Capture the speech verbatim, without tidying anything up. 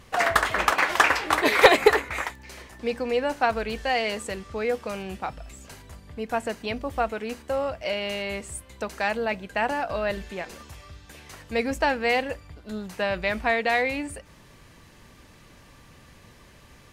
Mi comida favorita es el pollo con papas. Mi pasatiempo favorito es tocar la guitarra o el piano. Me gusta ver The Vampire Diaries.